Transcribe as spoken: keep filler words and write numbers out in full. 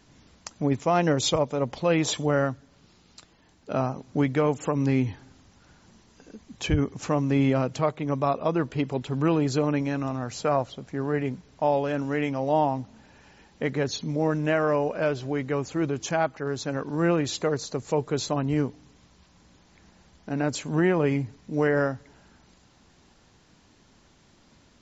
We find ourselves at a place where uh, we go from the to from the uh, talking about other people to really zoning in on ourselves. If you're reading all in, reading along, it gets more narrow as we go through the chapters, and it really starts to focus on you. And that's really where